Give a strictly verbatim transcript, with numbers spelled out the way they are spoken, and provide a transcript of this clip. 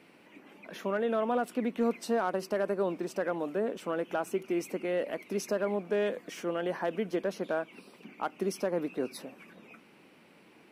সোনালী normal আজকে বিক্রি হচ্ছে আঠাশ টাকা থেকে উনত্রিশ টাকার মধ্যে, সোনালী ক্লাসিক তিরিশ থেকে একত্রিশ টাকার মধ্যে, সোনালী হাইব্রিড যেটা সেটা আটত্রিশ টাকায় বিক্রি হচ্ছে।